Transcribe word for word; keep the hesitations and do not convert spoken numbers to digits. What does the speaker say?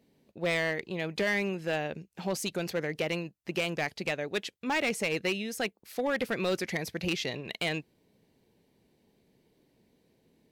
where, you know, during the whole sequence where they're getting the gang back together, which, might I say, they use like four different modes of transportation, and